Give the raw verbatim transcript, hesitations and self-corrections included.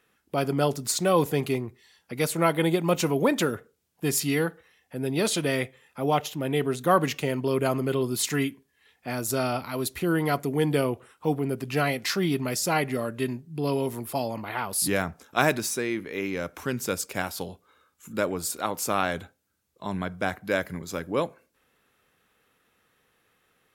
by the melted snow thinking, I guess we're not going to get much of a winter this year. And then yesterday, I watched my neighbor's garbage can blow down the middle of the street as uh, I was peering out the window, hoping that the giant tree in my side yard didn't blow over and fall on my house. Yeah, I had to save a uh, princess castle that was outside on my back deck, and it was like, well,